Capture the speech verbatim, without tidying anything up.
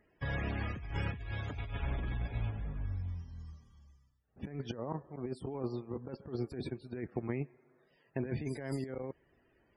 Thanks, Joe. This was the best presentation today for me, and I think I'm your